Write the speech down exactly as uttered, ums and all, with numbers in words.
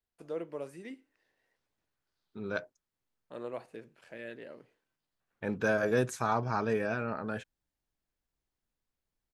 في الدوري البرازيلي. لا. انا رحت بخيالي قوي. انت جاي تصعبها عليا، انا انا